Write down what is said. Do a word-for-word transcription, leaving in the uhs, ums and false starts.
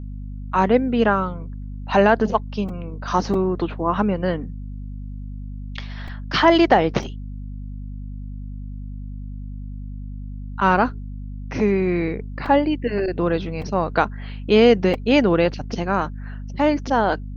알앤비랑 발라드 섞인 가수도 좋아하면은 칼리드 알지? 알아? 그 칼리드 노래 중에서 그러니까 얘, 얘 노래 자체가 살짝